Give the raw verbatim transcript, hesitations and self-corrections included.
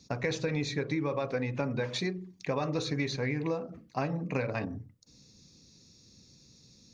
Aquesta iniciativa va tenir tant d'èxit que van decidir seguir-la any rere any.